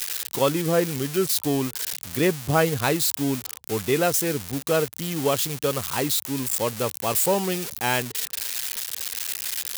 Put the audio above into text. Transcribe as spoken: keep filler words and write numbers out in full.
Colleyville middle school, গ্রেপভাইন high school O ডেলাসের Booker T Washington high school for the performing and